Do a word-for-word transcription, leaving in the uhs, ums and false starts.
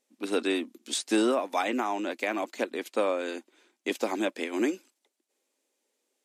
hvad hedder det, steder og vejnavne er gerne opkaldt efter, øh, efter ham her paven, ikke?